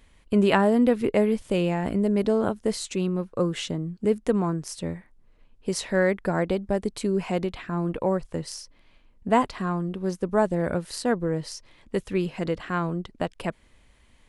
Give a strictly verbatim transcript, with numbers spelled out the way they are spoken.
In the island of Erythea, in the middle of the stream of ocean, lived the monster, his herd guarded by the two-headed hound Orthus. That hound was the brother of Cerberus, the three-headed hound that kept